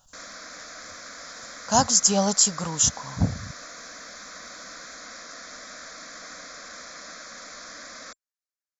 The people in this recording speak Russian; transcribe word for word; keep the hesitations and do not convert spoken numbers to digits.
как сделать игрушку.